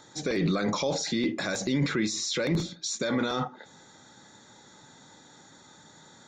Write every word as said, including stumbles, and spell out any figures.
state Lankovski has increased strength, stamina,